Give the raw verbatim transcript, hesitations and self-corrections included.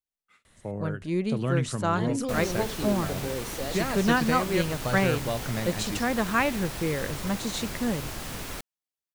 When Beauty first saw his frightful form, she yeah, could so not help being afraid, but she tried to hide her fear as much as she could.